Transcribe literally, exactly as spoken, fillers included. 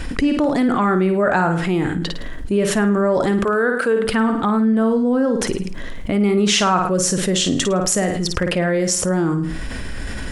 People and army were out of hand. The ephemeral emperor could count on no loyalty, and any shock was sufficient to upset his precarious throne.